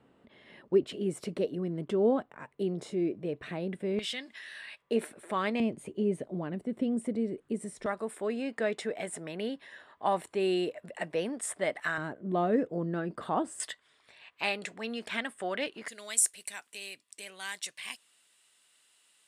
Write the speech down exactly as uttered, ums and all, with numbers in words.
which is to get you in the door into their paid version. If finance is one of the things that is a struggle for you, go to as many of the events that are low or no cost. And when you can afford it, you can always pick up their, their larger pack.